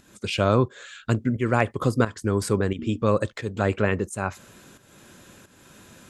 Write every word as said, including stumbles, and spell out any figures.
the show. And you're right, because Max knows so many people, it could like lend itself